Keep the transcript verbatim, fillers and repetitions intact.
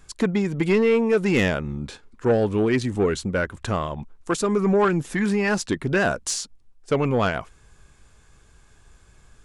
This could be the beginning of the end, drawled a lazy voice in back of Tom, for some of the more enthusiastic cadets. Someone laughed.